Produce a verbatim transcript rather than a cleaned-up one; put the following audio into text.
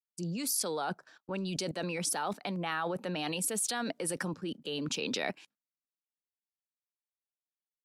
used to look when you did them yourself. And now with the Mani system is a complete game changer.